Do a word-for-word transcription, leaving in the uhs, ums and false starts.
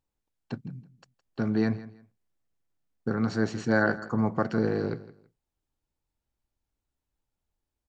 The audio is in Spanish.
t- también, pero no sé si sea como parte de...